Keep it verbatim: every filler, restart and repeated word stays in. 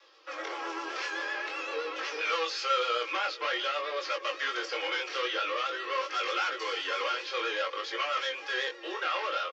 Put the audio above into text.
Los uh, más bailados a partir de este momento y a lo largo, a lo largo y a lo ancho de aproximadamente una hora.